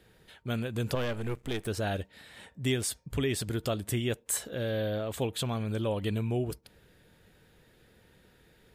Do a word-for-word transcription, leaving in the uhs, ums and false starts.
Men den tar även upp lite så här, dels polisbrutalitet, eh, folk som använder lagen emot